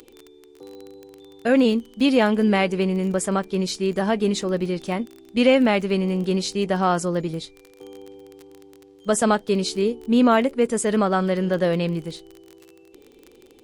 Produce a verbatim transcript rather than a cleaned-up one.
Örneğin, bir yangın merdiveninin basamak genişliği daha geniş olabilirken, bir ev merdiveninin genişliği daha az olabilir. Basamak genişliği, mimarlık ve tasarım alanlarında da önemlidir.